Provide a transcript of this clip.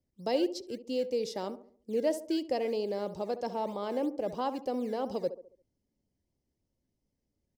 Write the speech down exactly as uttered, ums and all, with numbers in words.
Batch इत्येतेषां निरस्तीकरणेन भवतः मानं प्रभावितं न भवति।